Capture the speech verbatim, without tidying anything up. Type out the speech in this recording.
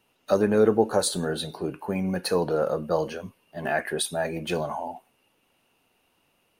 Other notable customers include Queen Matilda of Belgium and actress Maggie Gyllenhaal.